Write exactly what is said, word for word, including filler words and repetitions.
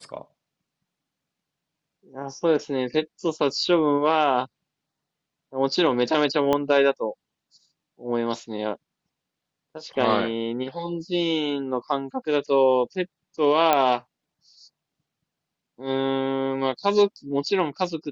すか？いや、そうですね。ペット殺処分は、もちろんめちゃめちゃ問題だと思いますね。確かはい。に、日本人の感覚だと、ペットは、うーん、まあ家族、もちろん家族